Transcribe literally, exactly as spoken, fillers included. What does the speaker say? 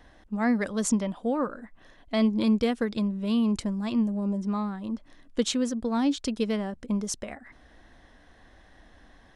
Margaret listened in horror, and endeavored in vain to enlighten the woman's mind, but she was obliged to give it up in despair.